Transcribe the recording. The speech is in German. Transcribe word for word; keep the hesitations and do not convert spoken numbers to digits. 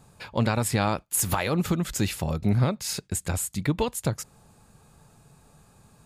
Und da das Jahr zweiundfünfzig Folgen hat, ist das die Geburtstags-